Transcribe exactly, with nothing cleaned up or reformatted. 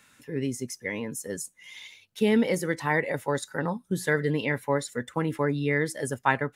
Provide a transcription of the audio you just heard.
through these experiences. Kim is a retired Air Force colonel who served in the Air Force for twenty-four years as a fighter